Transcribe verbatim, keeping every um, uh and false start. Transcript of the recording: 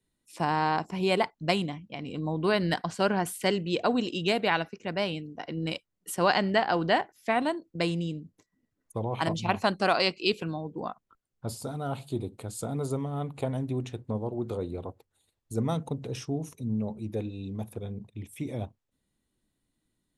ف... فهي لا باينه، يعني الموضوع ان اثرها السلبي او الايجابي على فكره باين، لان سواء ده او ده فعلا باينين. انا صراحة مش آه. عارفه انت رايك ايه في الموضوع. هسا أنا أحكي لك، هسا أنا زمان كان عندي وجهة نظر وتغيرت. زمان كنت أشوف إنه إذا ال- مثلا الفئة